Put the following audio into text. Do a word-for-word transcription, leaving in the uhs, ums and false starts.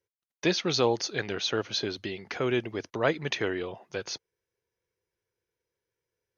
This results in their surfaces being coated with bright material that's